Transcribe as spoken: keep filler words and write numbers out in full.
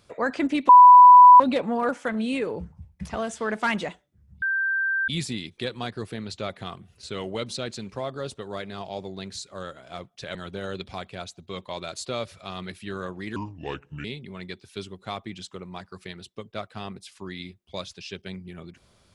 Where can people get more from you? Tell us where to find you. Easy, get micro famous dot com. So website's in progress, but right now all the links are out to are there, the podcast, the book, all that stuff. Um, if you're a reader like me and you want to get the physical copy, just go to micro famous book dot com. It's free plus the shipping, you know, the